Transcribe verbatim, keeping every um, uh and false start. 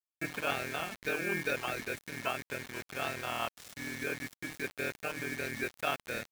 Centralna, de unde mai găsim bani pentru Ucraina? Le distrug de pe fonduri de înghețată.